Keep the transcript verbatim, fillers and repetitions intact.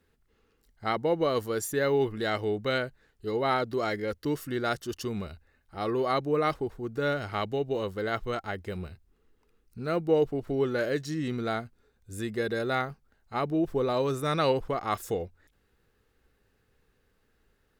Habɔbɔ eve siawo ʋlia ho be yewoado agetofli la tsotso me alo abo la ƒoƒo de habɔbɔ evelia ƒe age me. Ne bɔlƒoƒo le edzi yim la, zi geɖe la, aboƒolawo zãna woƒe afɔ